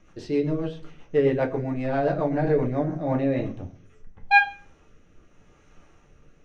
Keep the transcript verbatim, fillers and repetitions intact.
vecinos, eh, la comunidad a una reunión, a un evento.